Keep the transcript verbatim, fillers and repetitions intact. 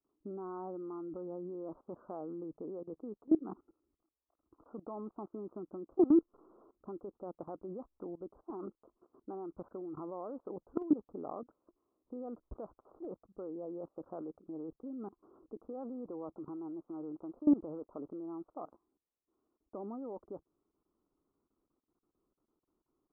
när man börjar ge sig själv lite eget utrymme. Så de som finns runt omkring kan tycka att det här blir jätteobekvämt när en person har varit så otroligt till lags. Helt plötsligt börjar ge sig själv lite mer utrymme. Det kräver ju då att de här människorna runt omkring behöver ta lite mer ansvar. De har ju åkt